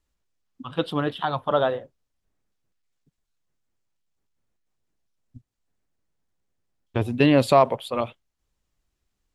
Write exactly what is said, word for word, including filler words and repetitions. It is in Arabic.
ما خدش، ما لقيتش حاجه اتفرج عليها. كانت الدنيا صعبة بصراحة.